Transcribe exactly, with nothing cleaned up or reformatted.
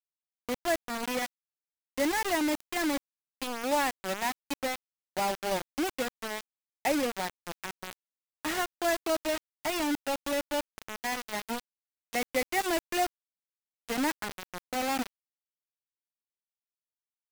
Evelia, Zenaria mesia me wa la tibe wa wo ni do aye wa aha ko to be aye ndo ko to na na le tete me ple Zena amola